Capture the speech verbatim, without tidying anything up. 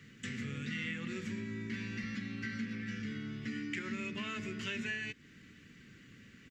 Venir de vous, que le brave prévert.